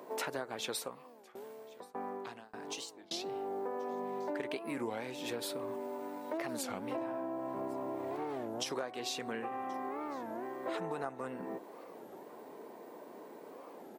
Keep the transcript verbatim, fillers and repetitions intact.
찾아가셔서 안아주시듯이 그렇게 위로해 주셔서 감사합니다. 주가 계심을 한 분 한 분